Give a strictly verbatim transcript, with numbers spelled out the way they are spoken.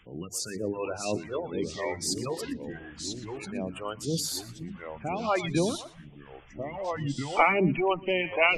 Well, let's say hello to Hal Gill, a k a. Skills now joins us. Hal, how you doing? How are you doing? I'm doing fantastic.